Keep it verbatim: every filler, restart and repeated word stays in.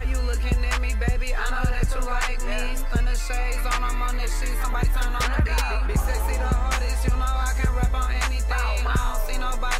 You looking at me, baby, I know that you like me. Stunner shades on, I'm on this shit, somebody turn on the beat. Be sexy the hardest, you know I can rap on anything. I don't see nobody